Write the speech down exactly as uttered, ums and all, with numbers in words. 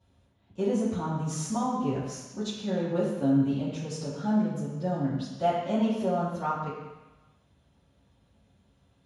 It is upon these small gifts, which carry with them the interest of hundreds of donors, that any philanthropic